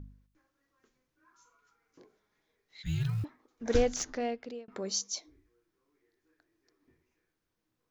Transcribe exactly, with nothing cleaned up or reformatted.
фильм брестская крепость